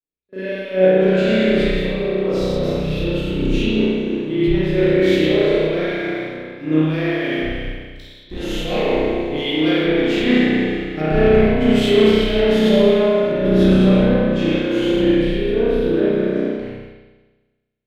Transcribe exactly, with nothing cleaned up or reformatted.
É, eu já tive gente falando bastante sobre frutinha e quer dizer, a preciosa não é, não é pessoal e não é coletivo, até porque muitos senhores fizeram só